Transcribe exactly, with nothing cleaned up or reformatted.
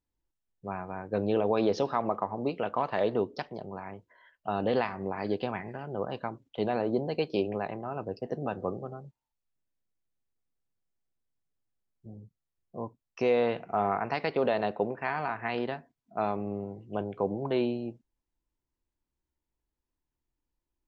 và và gần như là quay về số không mà còn không biết là có thể được chấp nhận lại ờ, để làm lại về cái mảng đó nữa hay không, thì nó lại dính tới cái chuyện là em nói là về cái tính bền vững của nó. Ừ. Ok, ờ, anh thấy cái chủ đề này cũng khá là hay đó. Ờm, mình cũng đi.